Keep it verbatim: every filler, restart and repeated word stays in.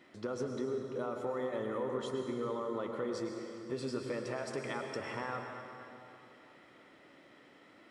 doesn't do it uh, for you and you're oversleeping your alarm like crazy, this is a fantastic app to have.